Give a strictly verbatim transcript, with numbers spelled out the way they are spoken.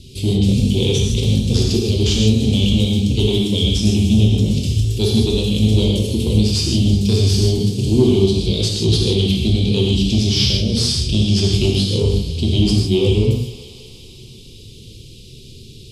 Also zur Erbeschein im Nachhinein hat aber wahnsinnig Gewinne gemacht. Was mir dann am Ende aufgefallen ist, ist eben, dass er so ruhelos und rastlos eigentlich bin und eigentlich diese Chance, die dieser Krebs auch gewesen wäre,